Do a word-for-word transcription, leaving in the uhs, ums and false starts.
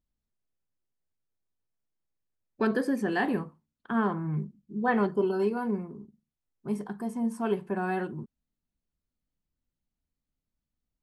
¿Cuánto es el salario? Ah, mm, bueno, te lo digo en, es- acá es en soles, pero a ver,